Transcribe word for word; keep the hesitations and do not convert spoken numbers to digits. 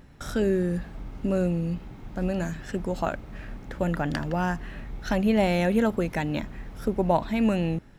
คือมึงแป๊บนึงนะคือกูขอทวนก่อนนะว่าครั้งที่แล้วที่เราคุยกันเนี่ยคือกูบอกให้มึง